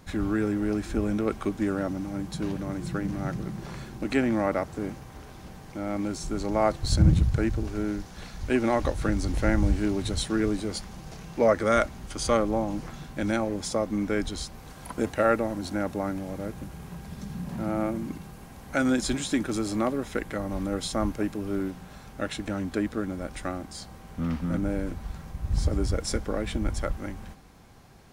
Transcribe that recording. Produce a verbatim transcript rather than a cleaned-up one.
If you really, really feel into it, could be around the ninety-two or ninety-three mark, but we're getting right up there. Um, there's, there's a large percentage of people who, even I've got friends and family who were just really just like that for so long, and now all of a sudden they're just, their paradigm is now blown wide open. Um, and it's interesting because there's another effect going on. There are some people who are actually going deeper into that trance, mm-hmm. and they're, so there's that separation that's happening.